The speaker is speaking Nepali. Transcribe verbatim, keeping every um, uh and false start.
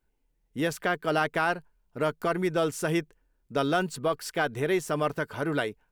यसका कलाकार र कर्मीदलसहित द लन्चबक्सका धेरै समर्थकहरूलाई